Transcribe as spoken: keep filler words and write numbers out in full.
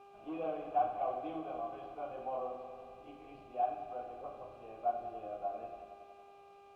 I de veritat gaudiu de la festa de moros i cristians perquè tots els que van venir de tarda